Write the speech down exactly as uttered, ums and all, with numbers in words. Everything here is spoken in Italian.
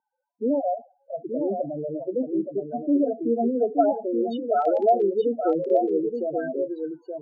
No, quindi attivamente parte principale la rivoluzione